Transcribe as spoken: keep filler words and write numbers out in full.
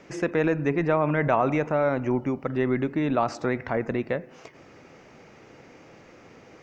इससे पहले देखिए जब हमने डाल दिया था यूट्यूब पर ये वीडियो की लास्ट तारीख अठाईस तारीख है,